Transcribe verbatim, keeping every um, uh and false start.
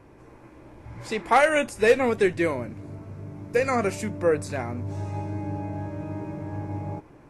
See, pirates, they know what they're doing. They know how to shoot birds down.